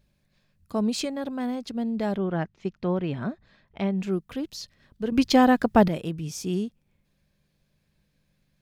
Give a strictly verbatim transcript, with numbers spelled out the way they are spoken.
Komisioner Manajemen Darurat Victoria, Andrew Cripps, berbicara kepada A B C,